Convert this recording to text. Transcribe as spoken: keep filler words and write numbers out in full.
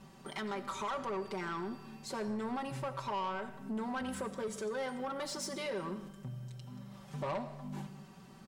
and my car broke down, so I have no money for a car, no money for a place to live. What am I supposed to do? Well,